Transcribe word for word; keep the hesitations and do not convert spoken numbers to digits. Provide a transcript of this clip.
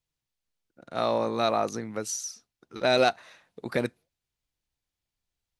اه والله العظيم. بس لا لا. وكانت